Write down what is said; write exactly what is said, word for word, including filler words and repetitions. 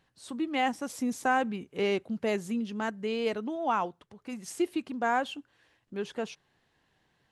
submersa assim, sabe? É, com um pezinho de madeira, no alto, porque se fica embaixo, meus cachorros.